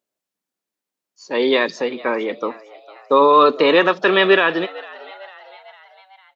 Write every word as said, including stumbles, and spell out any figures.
सही यार, सही कहा ये तो। तो तेरे दफ्तर में भी राजनीति